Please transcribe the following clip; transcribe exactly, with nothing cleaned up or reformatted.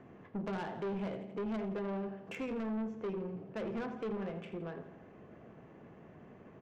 but they had they had the three months thing, like you cannot stay more than three months.